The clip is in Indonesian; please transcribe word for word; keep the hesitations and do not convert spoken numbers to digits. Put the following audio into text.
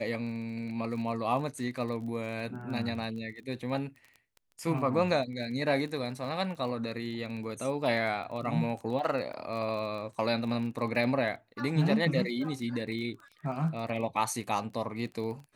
yang malu-malu amat sih kalau buat Nah. nanya-nanya gitu, cuman sumpah gue Heeh. nggak nggak ngira gitu kan, soalnya kan kalau dari yang gue tahu kayak orang Mhm. mau keluar, uh, kalau yang teman-teman programmer ya, dia Mhm ngincarnya dari mhm. ini sih, dari Heeh. uh, relokasi kantor gitu.